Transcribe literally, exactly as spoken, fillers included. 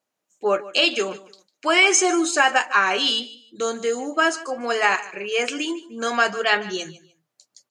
Por ello, puede ser usada ahí donde uvas como la Riesling no maduran bien.